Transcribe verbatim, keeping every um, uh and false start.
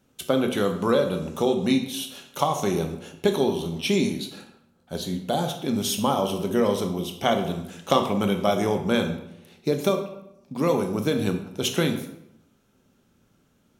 expenditure of bread and cold meats, coffee and pickles and cheese. As he basked in the smiles of the girls and was patted and complimented by the old men, he had felt growing within him the strength